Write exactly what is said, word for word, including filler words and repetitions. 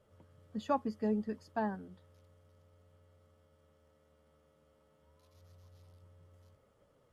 The shop is going to expand.